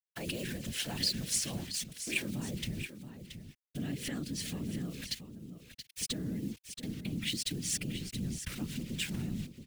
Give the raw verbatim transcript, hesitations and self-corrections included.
I gave her the flask of salts which revived her, revived her. But I felt as father looked, father looked, stern and anxious to escape in a profitable trial.